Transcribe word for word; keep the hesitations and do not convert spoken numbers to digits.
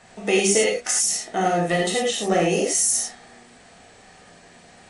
Basics uh, vintage lace.